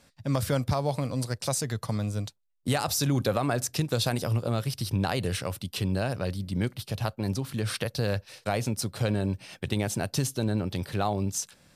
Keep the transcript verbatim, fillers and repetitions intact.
immer für ein paar Wochen in unsere Klasse gekommen sind. Ja, absolut. Da war man als Kind wahrscheinlich auch noch immer richtig neidisch auf die Kinder, weil die die Möglichkeit hatten, in so viele Städte reisen zu können mit den ganzen Artistinnen und den Clowns.